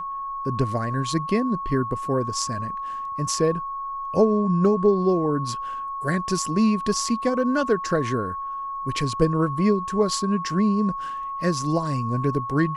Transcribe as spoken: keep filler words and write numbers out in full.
The diviners again appeared before the Senate, and said, "O noble lords, grant us leave to seek out another treasure, which has been revealed to us in a dream, as lying under the bridge